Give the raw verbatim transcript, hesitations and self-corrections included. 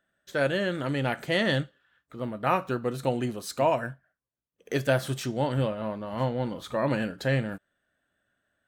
that in. I mean, I can because I'm a doctor, but it's gonna leave a scar if that's what you want. He's like, oh no, I don't want no scar. I'm an entertainer.